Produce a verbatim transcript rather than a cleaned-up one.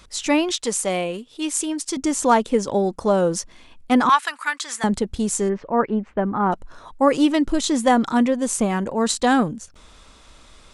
Strange to say, he seems to dislike his old clothes and often crunches them to pieces or eats them up, or even pushes them under the sand or stones.